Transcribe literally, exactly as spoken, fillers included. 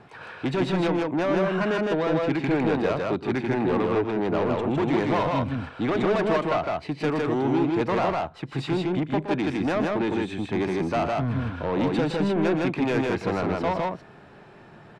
이천십육 년 한 해 동안 뒤를 캐는 여자, 또 뒤를 캐는 여러분을 통해 나온 정보 중에서 이건 정말 좋았다, 실제로 도움이 되더라 싶으신 비법들이 있으면 보내주시면 되겠습니다. 어, 이천십육 년 뒤캐리어 결산하면서